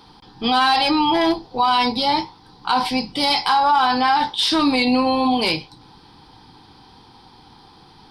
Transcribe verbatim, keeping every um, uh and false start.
mwarimu wanjye afite abana cumi n'umwe.